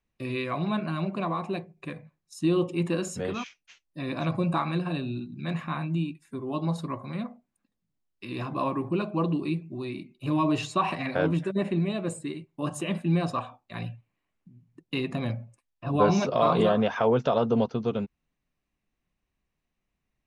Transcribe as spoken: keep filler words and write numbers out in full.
إيه، عموما انا ممكن ابعت لك صيغه اي تي اس كده. ماشي. إيه، انا كنت عاملها للمنحه عندي في رواد مصر الرقميه. إيه، هبقى اوريه لك برضو ايه، وهو مش صح يعني، هو حلو. مش ده مية في المية، بس إيه، هو تسعين في المية صح يعني. إيه تمام. هو عموما بس انا اه عايز أ- يعني حاولت على قد ما تقدر